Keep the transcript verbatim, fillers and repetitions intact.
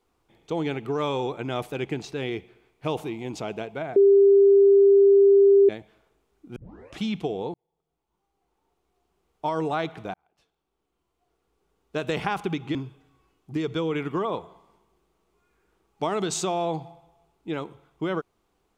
It's only going to grow enough that it can stay healthy inside that bag. Okay? The people are like that, that they have to begin the ability to grow. Barnabas saw, you know, whoever